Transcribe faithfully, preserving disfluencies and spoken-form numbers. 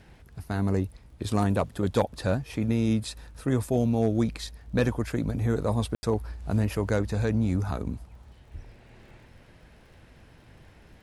a family is lined up to adopt her. She needs three or four more weeks medical treatment here at the hospital, and then she'll go to her new home.